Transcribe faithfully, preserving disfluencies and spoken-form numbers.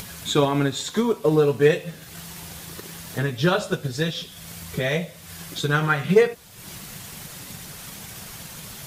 So I'm going to scoot a little bit and adjust the position, okay? So now my hip